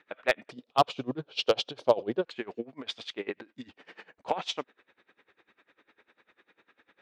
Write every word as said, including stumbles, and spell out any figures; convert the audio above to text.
er blandt de absolutte største favoritter til Europamesterskabet i cross, som